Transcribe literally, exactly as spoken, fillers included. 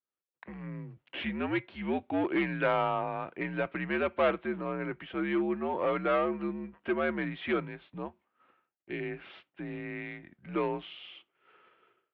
si no me equivoco, en la en la primera parte, ¿no? En el episodio uno, hablaban de un tema de mediciones, ¿no? Este, los